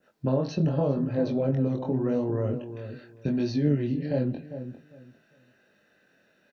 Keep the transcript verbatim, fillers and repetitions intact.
Mountain Home has one local railroad, the Missouri and